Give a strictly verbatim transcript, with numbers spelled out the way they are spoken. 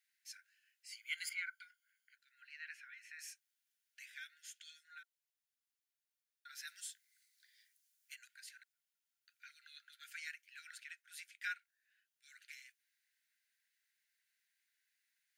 O sea, si bien es cierto que como líderes a veces dejamos todo a un lado, lo hacemos, en ocasiones algo nos, nos va a fallar y luego nos quieren crucificar porque